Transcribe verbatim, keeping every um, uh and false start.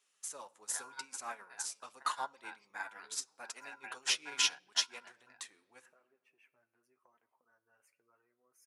himself was so desirous of accommodating matters that in a negotiation which he entered into with